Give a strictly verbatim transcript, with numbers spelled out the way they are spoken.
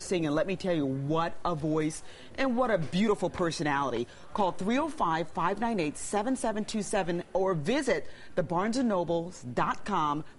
sing, and let me tell you, what a voice and what a beautiful personality. Call three oh five, five nine eight, seven seven two seven or visit the barnes and nobles dot com